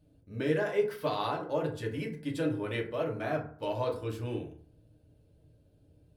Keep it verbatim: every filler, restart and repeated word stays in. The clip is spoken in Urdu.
میرا ایک فعال اور جدید کچن ہونے پر میں بہت خوش ہوں۔